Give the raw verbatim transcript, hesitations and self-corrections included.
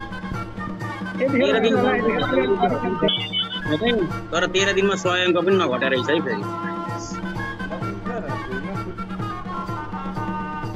तेह्र दिन तर तेह्र दिनमा सय अङ्क पनि नघटे रहेछ है फेरि।